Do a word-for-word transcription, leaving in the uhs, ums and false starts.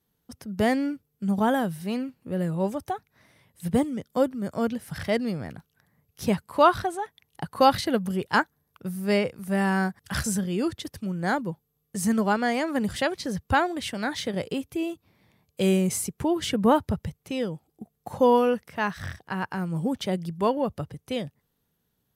בין נורא להבין ולאהוב אותה, ובין מאוד מאוד לפחד ממנה. כי הכוח הזה, הכוח של הבריאה, ו- והאכזריות שתמונה בו, זה נורא מאיים, ואני חושבת שזו פעם ראשונה שראיתי אה, סיפור שבו הפפטיר הוא כל כך המהות שהגיבור הוא הפפטיר.